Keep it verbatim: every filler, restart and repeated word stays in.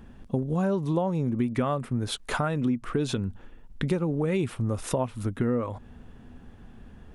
a wild longing to be gone from this kindly prison, to get away from the thought of the girl.